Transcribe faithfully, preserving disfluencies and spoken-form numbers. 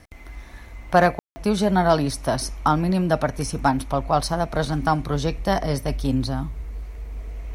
Per a col·lectius generalistes, el mínim de participants pel qual s'ha de presentar un projecte és de quinze.